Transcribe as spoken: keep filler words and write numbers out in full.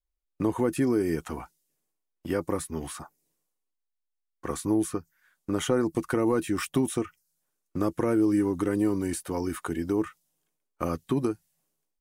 Но хватило и этого. Я проснулся. Проснулся, нашарил под кроватью штуцер, направил его граненые стволы в коридор, а оттуда